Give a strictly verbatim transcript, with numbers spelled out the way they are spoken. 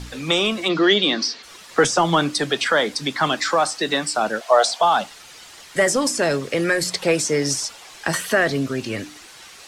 The main ingredients for someone to betray, to become a trusted insider or a spy. There's also, in most cases, a third ingredient.